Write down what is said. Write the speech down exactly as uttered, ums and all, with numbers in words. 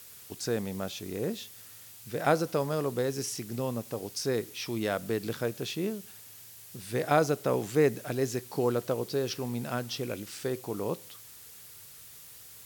רוצה ממה שיש, ואז אתה אומר לו באיזה סגנון אתה רוצה שהוא יאבד לך את השיר, ואז אתה עובד על איזה קול אתה רוצה, יש לו מנעד של אלפי קולות,